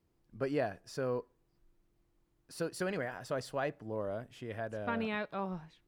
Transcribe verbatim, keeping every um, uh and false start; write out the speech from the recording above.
But yeah, so so so anyway, so I swipe Laura. She had it's a funny. I, oh,